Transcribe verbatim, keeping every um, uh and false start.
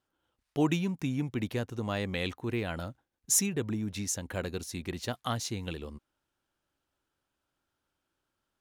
പൊടിയും തീയും പിടിക്കാത്തതുമായ മേൽക്കൂരയാണ് സിഡബ്ല്യുജി സംഘാടകർ സ്വീകരിച്ച ആശയങ്ങളിലൊന്ന്.